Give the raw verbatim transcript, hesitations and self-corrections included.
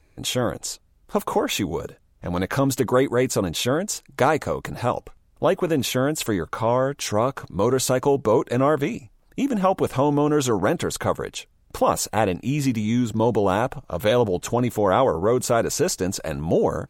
Insurance. Of course you would. And when it comes to great rates on insurance, Geico can help. Like with insurance for your car, truck, motorcycle, boat, and R V. Even help with homeowners or renters coverage. Plus, add an easy-to-use mobile app, available twenty-four hour roadside assistance, and more,